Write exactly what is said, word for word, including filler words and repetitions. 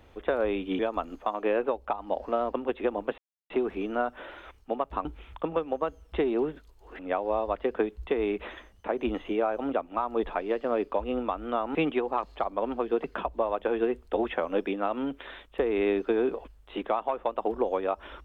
即係而家文化嘅一個隔膜啦。咁佢自己冇乜消遣啦，冇乜朋，咁佢冇乜即係好朋友啊，或者佢即係睇電視啊，咁又唔啱去睇啊，因為講英文啊，咁圈子好狹窄啊，咁去到啲club啊，或者去到啲賭場裏邊啊，咁即係佢自己開放得好耐啊，